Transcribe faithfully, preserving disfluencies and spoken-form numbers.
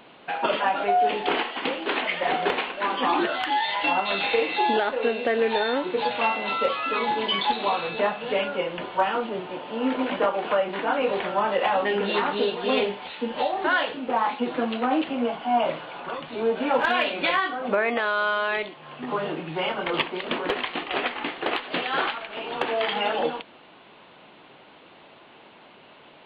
Lakas ng talo na. Jeff Jenkins rounded the easy double play. He's unable to run it out. His only back hits him right in the head. Bernard. Going to examine those things.